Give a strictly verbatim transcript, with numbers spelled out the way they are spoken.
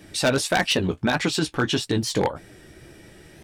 Satisfaction with mattresses purchased in store.